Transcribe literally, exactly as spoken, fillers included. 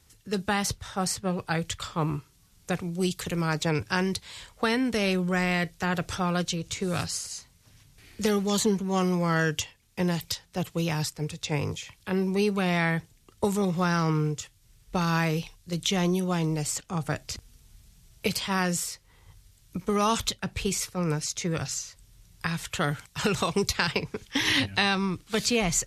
the best possible outcome that we could imagine. And when they read that apology to us, there wasn't one word in it that we asked them to change. And we were overwhelmed by the genuineness of it. It has brought a peacefulness to us after a long time. Yeah. Um, but yes,